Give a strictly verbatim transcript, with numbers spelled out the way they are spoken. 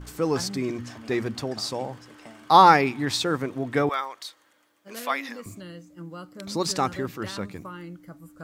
Philistine, David told Saul, I, your servant, will go out and fight him. So let's stop here for a second.